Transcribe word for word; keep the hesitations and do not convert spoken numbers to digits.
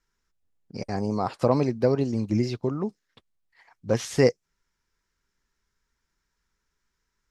يعني مع احترامي للدوري الانجليزي كله، بس